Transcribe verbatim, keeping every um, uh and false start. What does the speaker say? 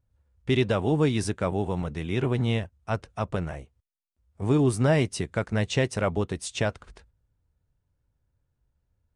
передового языкового моделирования от OpenAI. Вы узнаете, как начать работать с ChatGPT,